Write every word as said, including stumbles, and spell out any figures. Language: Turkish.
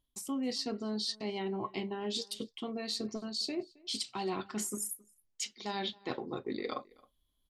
asıl yaşadığın şey, yani o enerji tuttuğunda yaşadığın şey hiç alakasız tipler de olabiliyor.